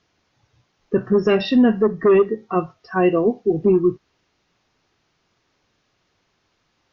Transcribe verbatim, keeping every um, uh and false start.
The possession of the good of title will be with